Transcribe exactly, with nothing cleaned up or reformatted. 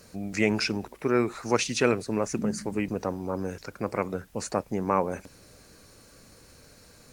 większym, których właścicielem są Lasy Państwowe i my tam mamy tak naprawdę ostatnie małe